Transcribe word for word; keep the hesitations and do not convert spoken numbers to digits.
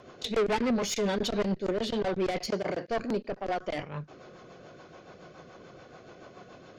Es viuran emocionants aventures en el viatge de retorn i cap a la Terra.